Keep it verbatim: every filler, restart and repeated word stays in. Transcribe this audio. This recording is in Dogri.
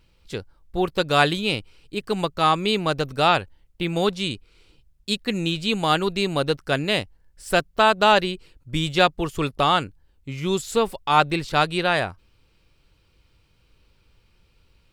च पुर्तगालियें इक मकामी मददगार, टिमोजी, इक निजी माह्‌नू दी मदद कन्नै सत्ताधारी बीजापुर सुल्तान यूसुफ आदिल शाह गी हराया।